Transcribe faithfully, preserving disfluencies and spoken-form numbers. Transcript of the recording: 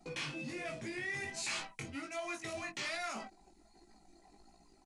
Yeah, bitch, you know it's going down.